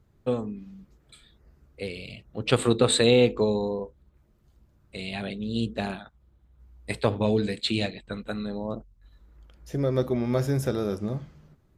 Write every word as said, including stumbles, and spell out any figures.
um, eh, mucho fruto seco, eh, avenita, estos bowls de chía que están tan de moda. Sí, mamá, como más ensaladas, ¿no?